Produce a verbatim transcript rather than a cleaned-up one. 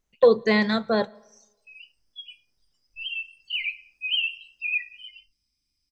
होते हैं ना पर।